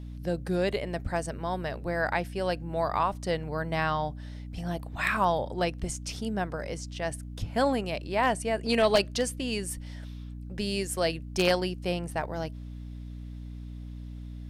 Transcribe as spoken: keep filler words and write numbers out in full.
the good in the present moment, where I feel like more often we're now being like, wow, like this team member is just killing it. Yes, yes. You know, like just these, these like daily things that we're like,